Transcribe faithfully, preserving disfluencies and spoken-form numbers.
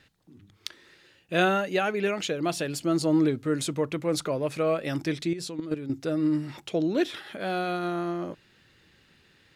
Jeg vil rangere meg selv som en sånn Liverpool-supporter på en skala fra en til ti som rundt en toller.